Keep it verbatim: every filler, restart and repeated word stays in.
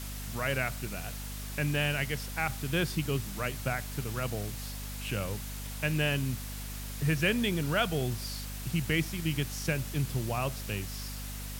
right after that. And then I guess after this, he goes right back to the Rebels show. And then his ending in Rebels, he basically gets sent into wild space